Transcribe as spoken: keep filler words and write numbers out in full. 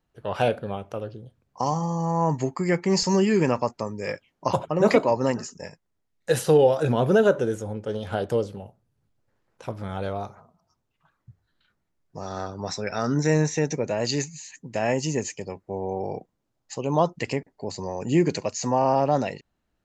こう早く回った時に。ああ、僕逆にその遊具なかったんで、あ、あ、あれもなかっ結構危ないんですね。え、そう、でも危なかったです、本当に。はい、当時も。多分あれは。まあまあそういう安全性とか大事、大事ですけど、こう、それもあって結構その遊具とかつまらない